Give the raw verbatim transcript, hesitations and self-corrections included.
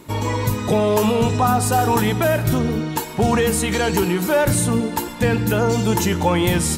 Como um pássaro liberto por esse grande universo, tentando te conhecer.